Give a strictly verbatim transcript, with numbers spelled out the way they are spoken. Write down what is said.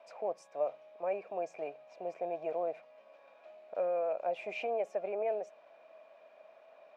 Сходство моих мыслей с мыслями героев, э, ощущение современности.